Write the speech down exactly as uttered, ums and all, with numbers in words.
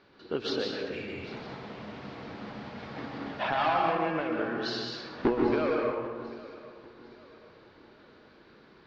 of safety. How many members will go